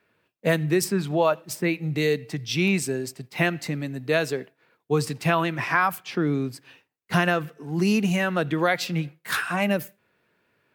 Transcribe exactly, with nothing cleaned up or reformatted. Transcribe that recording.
And this is what Satan did to Jesus to tempt him in the desert, was to tell him half-truths, kind of lead him a direction he kind of